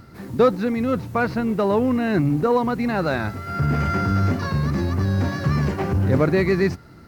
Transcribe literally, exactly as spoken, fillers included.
dotze minuts passen de la una de la matinada. I a partir d'aquest